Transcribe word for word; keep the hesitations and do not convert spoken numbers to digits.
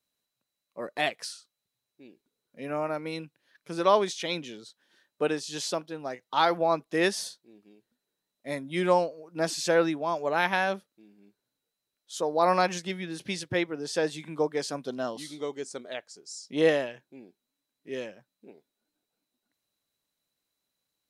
or X. Hmm. You know what I mean? Because it always changes. But it's just something like, I want this, mm-hmm. and you don't necessarily want what I have. Mm-hmm. So why don't I just give you this piece of paper that says you can go get something else? You can go get some X's. Yeah. Hmm. Yeah. Hmm.